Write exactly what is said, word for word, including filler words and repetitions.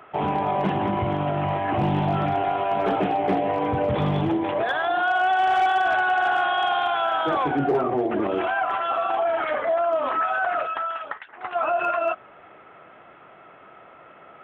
Going home, right?